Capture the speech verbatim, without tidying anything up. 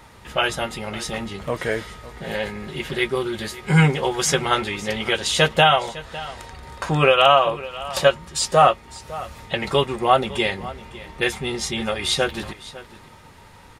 fly something on this engine. Okay. And if they go to this over seven hundred, then you gotta shut down, pull it out, shut, stop, and go to run again. That means, you know, you shut the